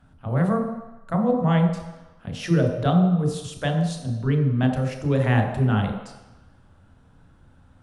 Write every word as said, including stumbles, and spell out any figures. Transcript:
However, come what might, I should have done with suspense and bring matters to a head tonight.